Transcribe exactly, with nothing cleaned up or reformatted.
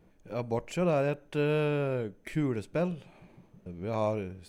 Ja, boccia är ett uh, kulespill. Vi har